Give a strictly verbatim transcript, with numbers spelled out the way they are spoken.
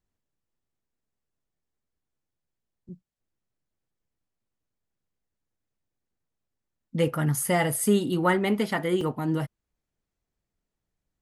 De conocer, sí, igualmente ya te digo, cuando